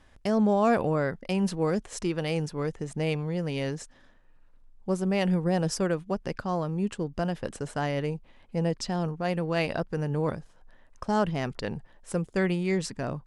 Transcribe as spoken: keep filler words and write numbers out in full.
Elmore, or Ainsworth, Stephen Ainsworth, his name really is, was a man who ran a sort of what they call a mutual benefit society in a town right away up in the north, Cloudhampton, some thirty years ago.